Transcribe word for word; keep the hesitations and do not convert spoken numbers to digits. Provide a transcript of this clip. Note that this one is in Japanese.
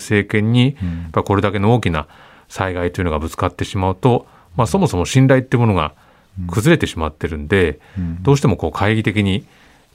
政権にやっぱこれだけの大きな災害というのがぶつかってしまうと、まあ、そもそも信頼っていうものが崩れてしまってるんで、どうしてもこう懐疑的に